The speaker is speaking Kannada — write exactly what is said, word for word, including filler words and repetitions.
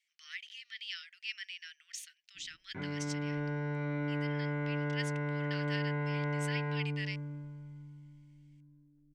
ಬಾಡಿಗೆ ಮನೆಯ ಅಡುಗೆ ಮನೆನ ನೋಡಿ ಸಂತೋಷ ಮತ್ತು ಆಶ್ಚರ್ಯ ಆಯ್ತು. ಇದನ್ನ ನನ್ನ ಪಿಂಟ್ರೆಸ್ಟ್ ಬೋರ್ಡ್ ಆಧಾರದ ಮೇಲೆ ಡಿಸೈನ್ ಮಾಡಿದ್ದಾರೆ.